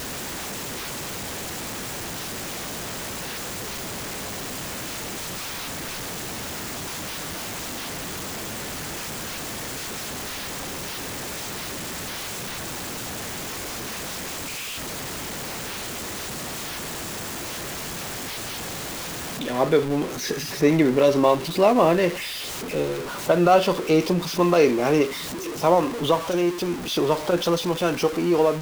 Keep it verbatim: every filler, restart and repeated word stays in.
Ya abi bu se- senin gibi biraz mantıklı ama hani e, ben daha çok eğitim kısmındayım. Yani tamam uzaktan eğitim, işte uzaktan çalışma falan çok iyi olabilir.